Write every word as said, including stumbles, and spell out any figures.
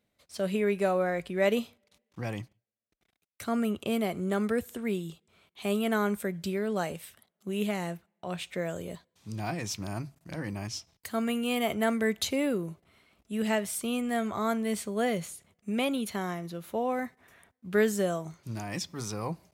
So here we go, Eric. You ready? Ready. Coming in at number three, hanging on for dear life, we have Australia. Nice, man. Very nice. Coming in at number two, you have seen them on this list many times before, Brazil. Nice, Brazil.